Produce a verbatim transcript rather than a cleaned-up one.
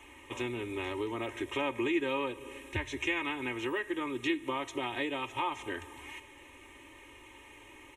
And uh, we went up to Club Lido at Texarkana, and there was a record on the jukebox by Adolf Hoffner.